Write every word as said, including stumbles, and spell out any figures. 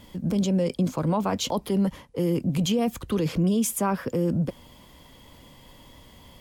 Będziemy informować o tym, gdzie, w których miejscach